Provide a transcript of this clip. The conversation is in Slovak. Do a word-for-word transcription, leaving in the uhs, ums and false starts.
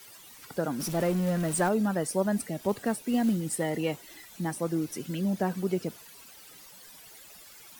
v ktorom zverejňujeme zaujímavé slovenské podcasty a minisérie. V nasledujúcich minútach budete